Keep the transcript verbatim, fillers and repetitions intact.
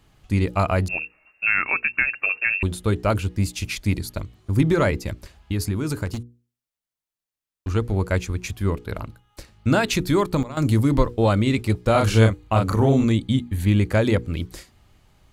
четыре а один. Будет стоить также тысяча четыреста. Выбирайте, если вы захотите уже повыкачивать четвертый ранг. На четвертом ранге выбор у Америки также огромный и великолепный.